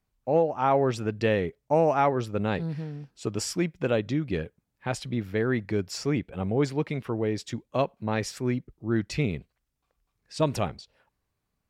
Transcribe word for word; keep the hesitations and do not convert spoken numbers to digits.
all hours of the day, all hours of the night. Mm-hmm. So the sleep that I do get has to be very good sleep. And I'm always looking for ways to up my sleep routine. Sometimes